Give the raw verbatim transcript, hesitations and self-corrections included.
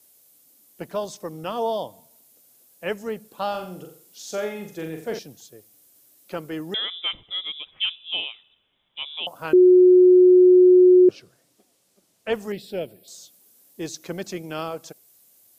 Because from now on, every pound saved in efficiency can be re- Every service is committing now to